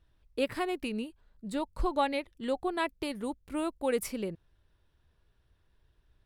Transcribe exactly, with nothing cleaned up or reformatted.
এখানে তিনি যক্ষগনের লোকনাট্যের রূপ প্রয়োগ করেছিলেন।